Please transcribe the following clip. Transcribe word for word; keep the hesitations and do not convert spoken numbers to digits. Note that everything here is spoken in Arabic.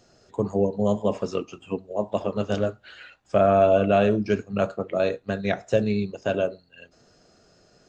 يكون هو موظف وزوجته موظفة مثلا، فلا يوجد هناك من, من يعتني مثلا